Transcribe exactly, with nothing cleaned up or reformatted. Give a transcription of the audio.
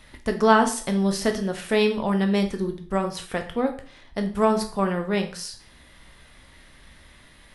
The glass and was set in a frame ornamented with bronze fretwork and bronze corner rings.